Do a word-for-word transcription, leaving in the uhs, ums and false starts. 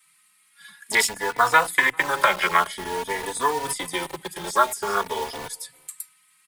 Десять лет назад Филиппины также начали реализовывать идею капитализации задолженности.